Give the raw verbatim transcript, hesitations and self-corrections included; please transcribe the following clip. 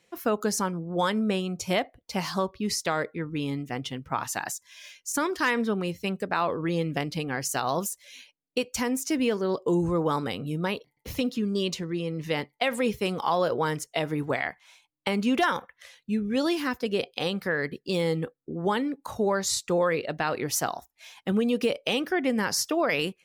focus on one main tip to help you start your reinvention process. Sometimes when we think about reinventing ourselves, it tends to be a little overwhelming. You might think you need to reinvent everything all at once, everywhere. And you don't. You really have to get anchored in one core story about yourself. And when you get anchored in that story,